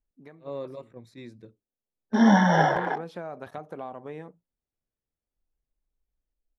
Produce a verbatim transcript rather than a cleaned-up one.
جنب اه اللي هو في القصر. رمسيس ده. المهم يا باشا دخلت العربية.